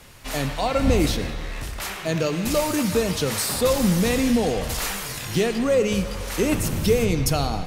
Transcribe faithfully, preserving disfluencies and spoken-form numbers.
and automation, and a loaded bench of so many more. Get ready, it's game time.